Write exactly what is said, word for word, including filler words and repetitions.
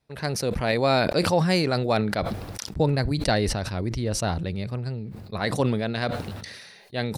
ค่อนข้างเซอร์ไพรส์ว่าเอ้ยเขาให้รางวัลกับพวกนักวิจัยสาขาวิทยาศาสตร์อะไรเงี้ยค่อนข้างหลายคนเหมือนกันนะครับอย่าง